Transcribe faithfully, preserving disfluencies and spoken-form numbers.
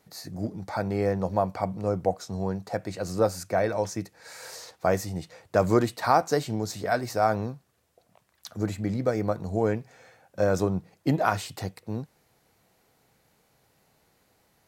mit guten Paneelen, nochmal ein paar neue Boxen holen, Teppich, also so, dass es geil aussieht, weiß ich nicht. Da würde ich tatsächlich, muss ich ehrlich sagen, würde ich mir lieber jemanden holen, äh, so einen Innenarchitekten,